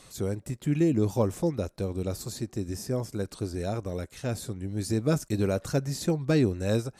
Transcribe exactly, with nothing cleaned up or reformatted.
Intitulé « Le rôle fondateur de la Société des sciences, lettres et arts dans la création du musée basque et de la tradition bayonnaise »,